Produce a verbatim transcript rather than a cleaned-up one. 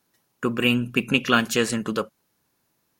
to bring picnic lunches into the